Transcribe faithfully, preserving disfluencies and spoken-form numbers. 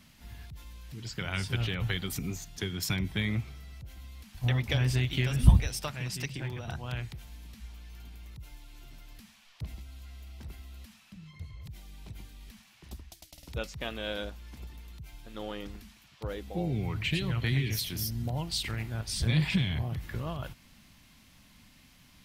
We're just gonna hope so, that J L P doesn't do the same thing. There we go. He given. does not get stuck on the sticky wall there. Away. That's kind of annoying for a ball. Oh, J L P is just monstering that section. Yeah. Oh my god.